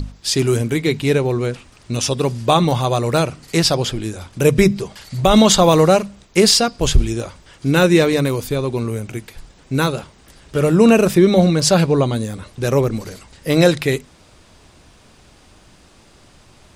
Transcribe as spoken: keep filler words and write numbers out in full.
Si Luis Enrique quiere volver, nosotros vamos a valorar esa posibilidad. Repito, vamos a valorar esa posibilidad. Nadie había negociado con Luis Enrique, nada. Pero el lunes recibimos un mensaje por la mañana de Robert Moreno, en el que